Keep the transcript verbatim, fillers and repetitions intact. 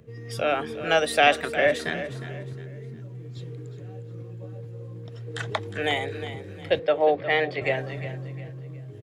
So another size comparison. And then put the whole pen together.